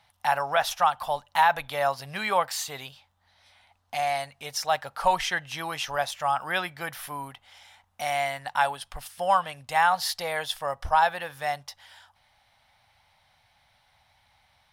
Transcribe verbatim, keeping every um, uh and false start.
at a restaurant called Abigail's in New York City. And it's like a kosher Jewish restaurant, really good food. And I was performing downstairs for a private event.